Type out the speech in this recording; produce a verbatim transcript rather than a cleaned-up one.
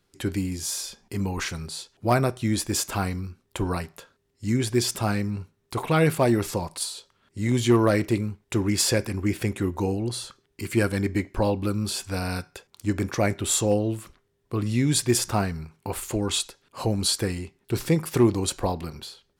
to these emotions, why not use this time to write? Use this time to clarify your thoughts. Use your writing to reset and rethink your goals. If you have any big problems that you've been trying to solve, well, use this time of forced homestay to think through those problems.